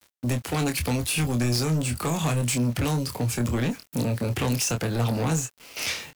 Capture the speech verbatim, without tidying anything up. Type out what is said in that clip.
des points d'acupuncture ou des zones du corps à l'aide d'une plante qu'on fait brûler, donc une plante qui s'appelle l'armoise.